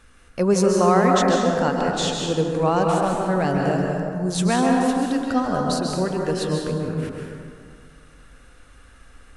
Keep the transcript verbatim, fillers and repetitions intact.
It was a large double cottage with a broad front veranda whose round fluted columns supported the sloping roof.